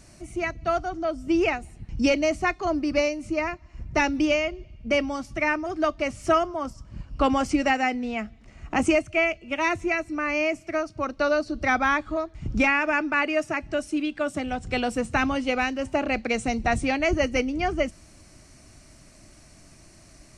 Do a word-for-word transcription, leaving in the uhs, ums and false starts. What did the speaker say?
Todos los días, y en esa convivencia también demostramos lo que somos como ciudadanía. Así es que gracias, maestros, por todo su trabajo. Ya van varios actos cívicos en los que los estamos llevando, estas representaciones desde niños de